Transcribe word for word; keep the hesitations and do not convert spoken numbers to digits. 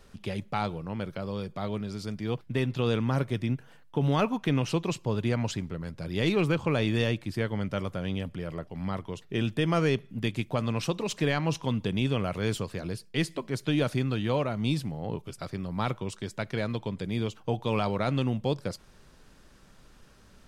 y que hay pago, ¿no? Mercado de pago en ese sentido dentro del marketing, como algo que nosotros podríamos implementar. Y ahí os dejo la idea y quisiera comentarla también y ampliarla con Marcos. El tema de, de que cuando nosotros creamos contenido en las redes sociales, esto que estoy haciendo yo ahora mismo, o que está haciendo Marcos, que está creando contenidos o colaborando en un podcast,